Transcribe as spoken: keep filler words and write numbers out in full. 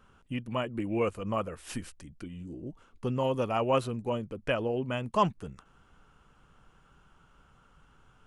It might be worth another fifty to you to know that I wasn't going to tell Old Man Compton.